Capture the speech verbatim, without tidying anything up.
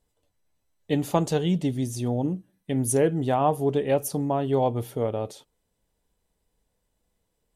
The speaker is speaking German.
Infanteriedivision, im selben Jahr wurde er zum Major befördert.